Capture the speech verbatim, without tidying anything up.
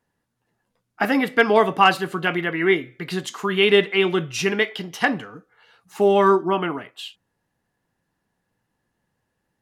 I think it's been more of a positive for W W E because it's created a legitimate contender for Roman Reigns.